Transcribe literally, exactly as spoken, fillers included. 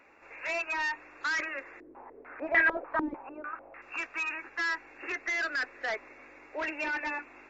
Женя, Борис, девяносто один, четыреста четырнадцать, Ульяна.